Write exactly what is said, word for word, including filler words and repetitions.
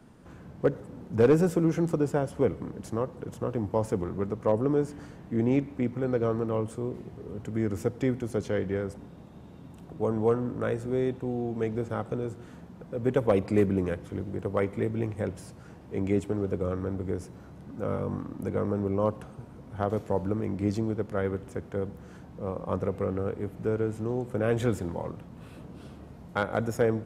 But there is a solution for this as well. It's not, it's not impossible, but the problem is you need people in the government also uh, to be receptive to such ideas. One, one nice way to make this happen is a bit of white labeling actually. A bit of white labeling helps engagement with the government, because um, the government will not have a problem engaging with the private sector uh, entrepreneur if there is no financials involved. At the same